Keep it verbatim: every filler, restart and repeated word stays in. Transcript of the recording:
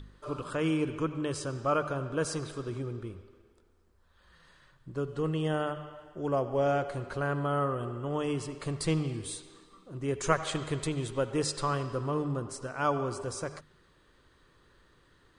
Good khair, goodness and barakah and blessings for the human being. The dunya, all our work and clamor and noise, it continues. And the attraction continues, but this time, the moments, the hours, the seconds.